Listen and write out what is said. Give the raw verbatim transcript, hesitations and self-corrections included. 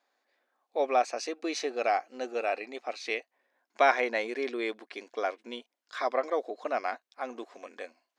अब्ला सासे बैसोगोरा नोगोरारिनि फारसे बाहायनाय रेलवे बुकिं क्लार्कनि खाब्रां रावखौ खोनाना आं दुखु मोनदों।